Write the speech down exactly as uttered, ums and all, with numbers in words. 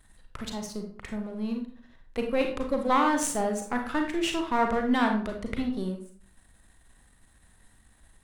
protested Tourmaline. The Great Book of Laws says our country shall harbor none but the Pinkies.